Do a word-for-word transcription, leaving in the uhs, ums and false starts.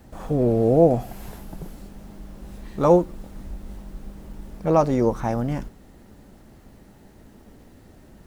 โหแล้วแล้วเราจะอยู่กับใครวะเนี่ย